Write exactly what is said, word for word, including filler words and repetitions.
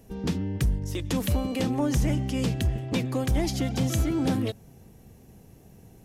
Situfunge muziki nikonyeshe jinsi na